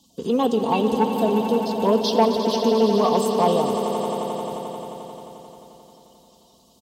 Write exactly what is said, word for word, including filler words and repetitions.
Wie immer den Eindruck vermittelt, Deutschland bestehe nur aus Bayern.